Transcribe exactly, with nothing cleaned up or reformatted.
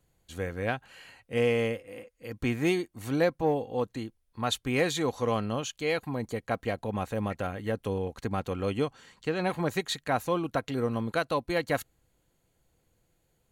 βέβαια, ε, επειδή βλέπω ότι μας πιέζει ο χρόνος και έχουμε και κάποια ακόμα θέματα για το κτηματολόγιο και δεν έχουμε θίξει καθόλου τα κληρονομικά, τα οποία και αυτά